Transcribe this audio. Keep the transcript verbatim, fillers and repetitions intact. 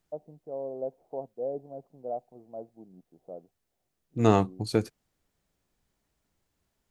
assim que é o Left four Dead, mas com gráficos mais bonitos, sabe? Não, E com certeza.